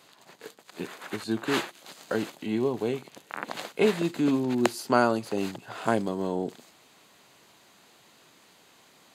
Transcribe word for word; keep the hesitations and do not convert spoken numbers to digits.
Izuku, are you awake? Izuku was smiling, saying, "Hi, Momo."